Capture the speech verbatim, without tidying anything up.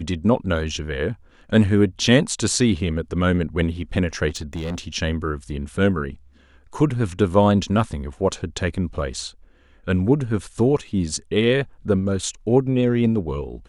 who did not know Javert, and who had chanced to see him at the moment when he penetrated the antechamber of the infirmary, could have divined nothing of what had taken place, and would have thought his air the most ordinary in the world.